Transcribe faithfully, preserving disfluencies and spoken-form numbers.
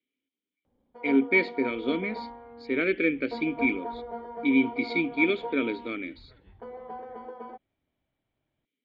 El pes per als homes serà de trenta-cinc quilos i vint-i-cinc quilos per a les dones.